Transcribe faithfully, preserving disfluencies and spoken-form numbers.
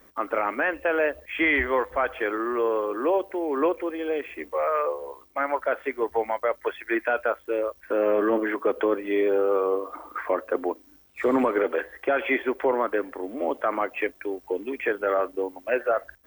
antrenamentele și își vor face lotul, loturile și bă, mai mult ca sigur vom avea posibilitatea să, să luăm jucători uh, foarte buni. Și eu nu mă grăbesc. Chiar și sub formă de împrumut am acceptul conduceri de la domnul Mezar.